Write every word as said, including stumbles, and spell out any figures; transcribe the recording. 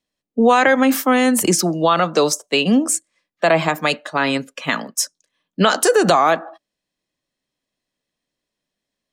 Water, my friends, is one of those things that I have my clients count. Not to the dot,